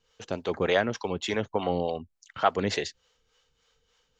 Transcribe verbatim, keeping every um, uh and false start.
tanto coreanos como chinos como japoneses.